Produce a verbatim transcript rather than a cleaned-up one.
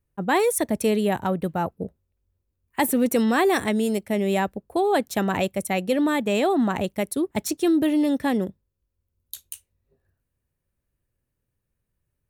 a bayan sakatariyar Audu Baƙo. Asibitin Malam Aminu Kano ya fi kowace ma'aikata girma da yawan ma'aikatu a cikin birnin Kano.